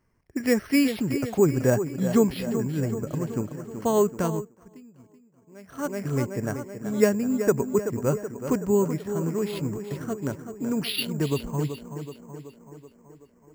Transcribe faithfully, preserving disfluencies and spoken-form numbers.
ꯔꯦꯐ꯭ꯔꯤꯁꯤꯡꯒꯤ ꯑꯀꯣꯏꯕꯗ ꯌꯣꯝꯁꯤꯟꯗꯨꯅ ꯂꯩꯕ ꯑꯃꯁꯨꯡ ꯐꯥꯎꯜ ꯇꯥꯕ ꯉꯥꯏꯍꯥꯛ ꯂꯩꯇꯅ ꯌꯥꯅꯤꯡꯗꯕ ꯎꯠꯂꯤꯕ ꯐꯨꯠꯕꯣꯜꯒꯤ ꯁꯥꯟꯅꯔꯣꯏꯁꯤꯡꯕꯨ ꯑꯩꯍꯥꯛꯅ ꯅꯨꯡꯁꯤꯗꯕ ꯐꯥꯎꯏ꯫